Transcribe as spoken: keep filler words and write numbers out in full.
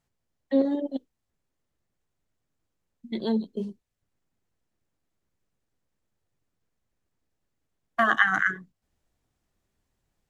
อืมอืมอืมอ่าอ่า